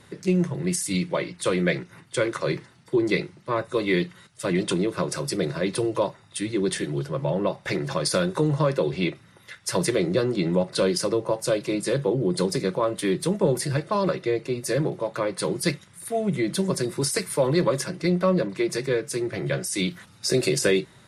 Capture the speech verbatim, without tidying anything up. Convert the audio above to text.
英雄烈士為罪名，將佢判刑八個月。法院仲要求仇志明喺中國主要嘅傳媒同埋網絡平台上公開道歉。仇志明因言獲罪，受到國際記者保護組織嘅關注。總部設喺巴黎嘅記者無國界組織呼籲中國政府釋放呢位曾經擔任記者嘅正評人士。星期四，